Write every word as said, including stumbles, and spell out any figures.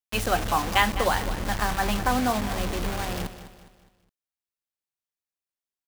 ในส่วนของการตรวจมะเร็งเต้านมอะไรไปด้วย